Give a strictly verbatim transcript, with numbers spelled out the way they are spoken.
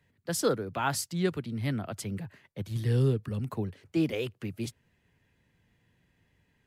Der sidder du jo bare og stiger på dine hænder og tænker, at de lavet af blomkål, det er da ikke bevidst.